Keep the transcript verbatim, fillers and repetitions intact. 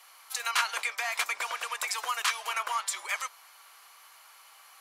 And I'm not looking back, I've been going doing things I wanna do when I want to. Every